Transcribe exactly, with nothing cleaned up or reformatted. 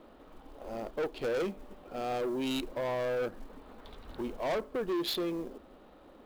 Uh, okay, uh, we are we are producing